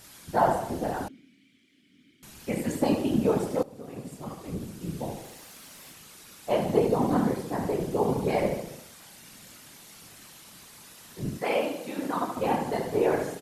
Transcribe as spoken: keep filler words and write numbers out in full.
does to them. It's the same thing. You're still doing something to people. And they don't understand. They don't get it. They do not get that they are